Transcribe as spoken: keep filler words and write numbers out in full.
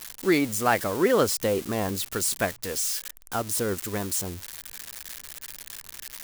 Reads like a real estate man's prospectus, observed Remsen.